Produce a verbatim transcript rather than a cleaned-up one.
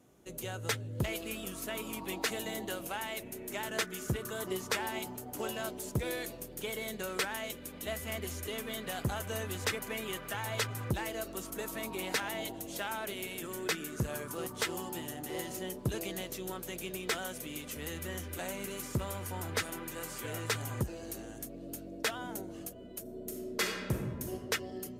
Together. Lately you say he been killing the vibe. Gotta be sick of this guy. Pull up skirt, get in the right. Left hand is steering, the other is gripping your thigh. Light up a spliff and get high. Shawty, you deserve what you been missing. Looking at you, I'm thinking he must be tripping. Play this song for him, tell him just listen.